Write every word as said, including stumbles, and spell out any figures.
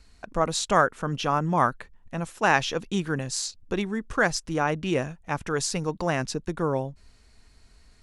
brought a start from John Mark and a flash of eagerness, but he repressed the idea after a single glance at the girl.